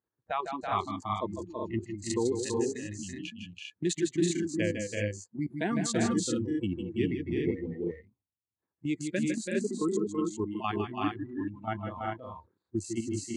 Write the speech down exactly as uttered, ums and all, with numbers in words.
Thousands of the pub and sold and each. Mister Booster says, we found some simple people giving away. The expenses for the person were five hundred forty-five dollars.